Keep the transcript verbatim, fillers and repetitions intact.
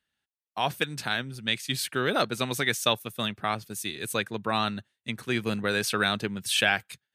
oftentimes makes you screw it up. It's almost like a self-fulfilling prophecy. It's like LeBron in Cleveland where they surround him with Shaq